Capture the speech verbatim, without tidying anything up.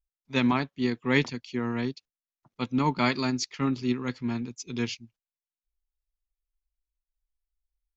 There might be a greater cure rate, but no guidelines currently recommend its addition.